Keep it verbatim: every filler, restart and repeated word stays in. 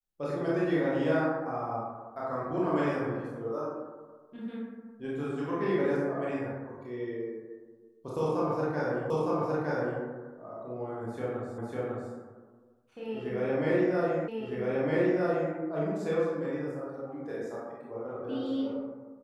Básicamente llegaría a, a Cancún o a Mérida, me dijiste, ¿verdad? Y entonces yo creo que llegaría a Mérida, porque pues todo está más cerca de ahí, todo está más cerca de ahí, ah, como me mencionas, mencionas. Pues Sí, llegaría a Mérida, hay, pues llegaría a Mérida, hay, hay museos en Mérida, ¿sabes? Algo interesante que valga la pena visitar. sí,